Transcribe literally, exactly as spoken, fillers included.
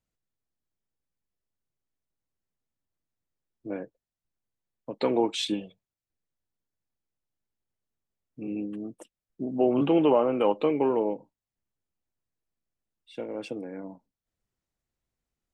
네. 어떤 거 혹시, 음, 뭐 운동도 많은데 어떤 걸로 시작을 하셨나요?